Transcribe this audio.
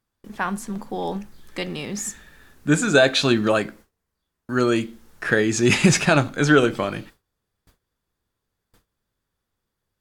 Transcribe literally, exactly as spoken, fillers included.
found some cool, good news. This is actually like really crazy. It's kind of, it's really funny.